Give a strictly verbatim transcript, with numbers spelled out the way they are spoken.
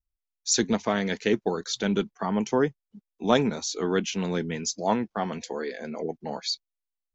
signifying a cape or extended promontory. Langness originally means long promontory in Old Norse.